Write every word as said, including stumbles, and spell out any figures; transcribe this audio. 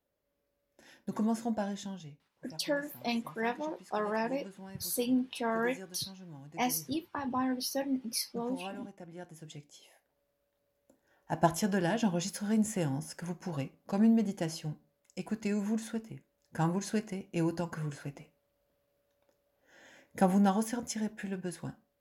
Nous commencerons par échanger. Turf and gravel already seem correct, as if I by a sudden explosion. On pourra alors établir des objectifs. À partir de là, j'enregistrerai une séance que vous pourrez, comme une méditation, écouter où vous le souhaitez, quand vous le souhaitez et autant que vous le souhaitez. Quand vous n'en ressentirez plus le besoin,